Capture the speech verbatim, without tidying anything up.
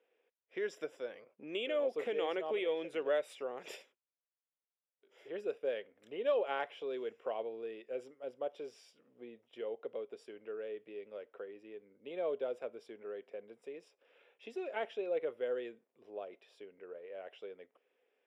Here's the thing. Nino canonically owns a restaurant. Here's the thing. Nino actually would probably, as as much as we joke about the tsundere being like crazy, and Nino does have the tsundere tendencies, she's actually like a very light tsundere, actually, in the